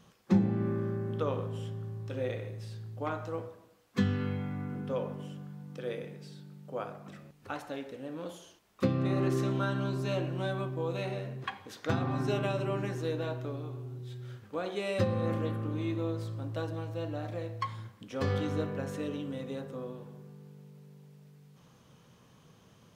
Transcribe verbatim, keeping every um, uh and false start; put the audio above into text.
un, dos, tres, cuatro, dos, tres, cuatro. Hasta ahí tenemos. Líderes humanos del nuevo poder, esclavos de ladrones de datos, guayes recluidos, fantasmas de la red, junkies del placer inmediato.